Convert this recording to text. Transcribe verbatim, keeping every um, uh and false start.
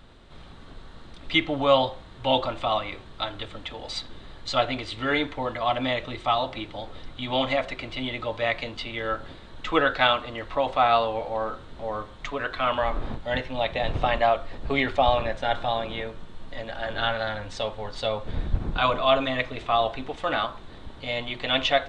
people will bulk unfollow you on different tools. So I think it's very important to automatically follow people. You won't have to continue to go back into your Twitter account and your profile or, or, or Twitter camera or anything like that and find out who you're following that's not following you, and, and on and on and so forth. So I would automatically follow people for now, and you can uncheck